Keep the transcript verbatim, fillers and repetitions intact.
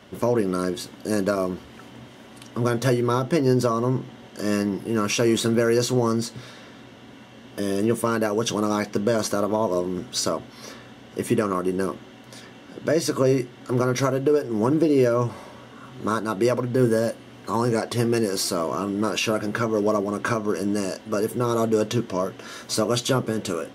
folding knives, and um, I'm going to tell you my opinions on them, and you know, show you some various ones, and you'll find out which one I like the best out of all of them. So if you don't already know, basically I'm going to try to do it in one video. Might not be able to do that. I only got ten minutes, so I'm not sure I can cover what I want to cover in that, but if not, I'll do a two-part. So let's jump into it.